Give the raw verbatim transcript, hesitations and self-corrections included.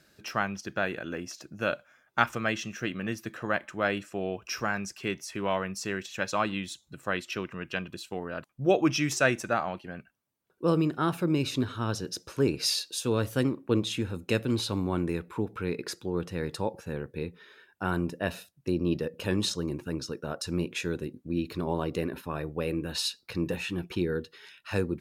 the trans debate at least, that affirmation treatment is the correct way for trans kids who are in serious distress. I use the phrase children with gender dysphoria. What would you say to that argument? Well, I mean, affirmation has its place. So I think once you have given someone the appropriate exploratory talk therapy, and if they need it, counselling and things like that, to make sure that we can all identify when this condition appeared, how would